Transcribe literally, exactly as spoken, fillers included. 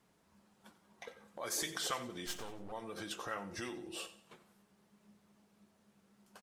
I think somebody stole one of his crown jewels.